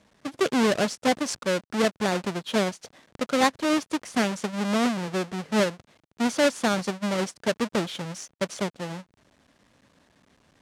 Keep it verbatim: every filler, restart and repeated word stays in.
If the ear or stethoscope be applied to the chest, the characteristic signs of pneumonia will be heard. These are sounds of moist crepitations, et cetera.